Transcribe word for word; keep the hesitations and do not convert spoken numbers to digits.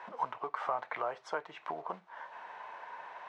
und Rückfahrt gleichzeitig buchen?